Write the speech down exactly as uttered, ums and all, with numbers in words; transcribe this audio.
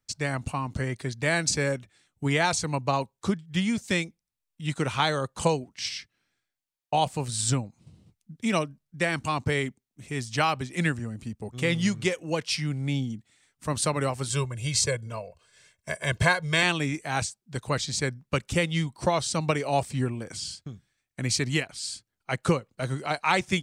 Dan Pompei, because Dan said, we asked him about, could do you think you could hire a coach off of Zoom? You know, Dan Pompei, his job is interviewing people. Can mm. you get what you need from somebody off of Zoom? And he said no. And Pat Manley asked the question, he said, but can you cross somebody off your list? Hmm. And he said, yes, I could. I, could I, I think